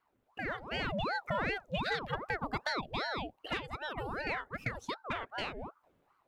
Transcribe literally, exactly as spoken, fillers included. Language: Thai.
แบบนี้ก็ยังหาทำตามปกติได้ใครจะไม่รู้ล่ะว่าเขาคิดแบบนั้น